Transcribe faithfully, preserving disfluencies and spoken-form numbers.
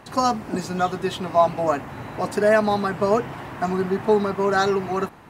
Club, and this is another edition of On Board. Well, today I'm on my boat and we're going to be pulling my boat out of the water.